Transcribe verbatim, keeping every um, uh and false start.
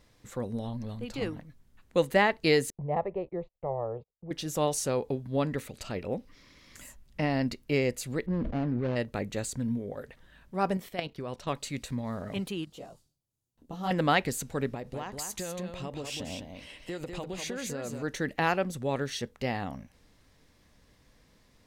for a long, long they time. They do. Well, that is Navigate Your Stars, which is also a wonderful title. And it's written and read by Jessamine Ward. Robin, thank you. I'll talk to you tomorrow. Indeed, Joe. Behind the Mic is supported by Blackstone, Blackstone Publishing. Publishing. They're the They're publishers, the publishers of, of Richard Adams' Watership Down.